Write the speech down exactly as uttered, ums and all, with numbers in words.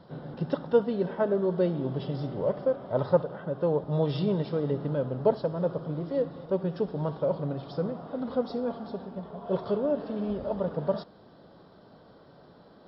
كي تقتضي الحالة الوبائية وباش نزيدوا أكثر، على خاطر احنا تو موجهين شوية الاهتمام بالبرشا مناطق اللي فيها، تو كي نشوفوا منطقة أخرى مانيش بسميها عندهم خمسمائة وخمسة وثلاثين حالة. القروار فيه أبرك برشا.